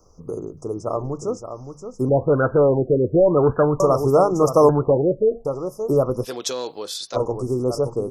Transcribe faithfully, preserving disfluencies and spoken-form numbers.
televisaban muchos, muchos y me hace, me hace mucha ilusión, me gusta mucho me la gusta ciudad, mucho no he estado muchas veces, muchas veces y me apetece mucho pues estar con Quique Iglesias, que,